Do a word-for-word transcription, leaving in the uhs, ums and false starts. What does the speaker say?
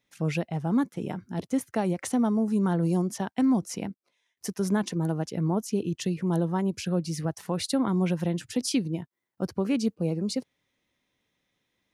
tworzy Ewa Matyja, artystka, jak sama mówi, malująca emocje. Co to znaczy malować emocje i czy ich malowanie przychodzi z łatwością, a może wręcz przeciwnie? Odpowiedzi pojawią się